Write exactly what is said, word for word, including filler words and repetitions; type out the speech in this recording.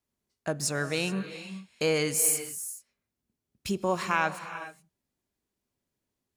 observing is people have